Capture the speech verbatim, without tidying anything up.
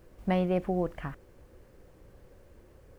ไม่ได้พูดค่ะ